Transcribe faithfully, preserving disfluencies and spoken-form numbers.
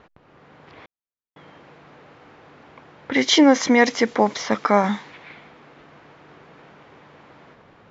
Причина смерти попса ка